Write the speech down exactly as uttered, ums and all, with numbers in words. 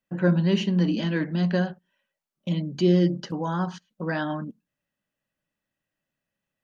a premonition that he entered Mecca and did tawaf around